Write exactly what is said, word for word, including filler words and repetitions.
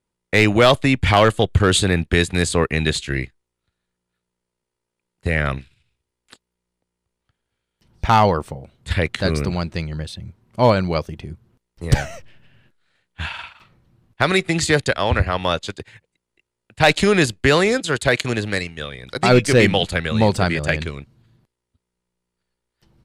A wealthy, powerful person in business or industry. Damn. Powerful. Tycoon. That's the one thing you're missing. Oh, and wealthy too. Yeah. How many things do you have to own, or how much? Tycoon is billions, or tycoon is many millions? I think I would it could say be multi-million. Multi-million. To be a tycoon.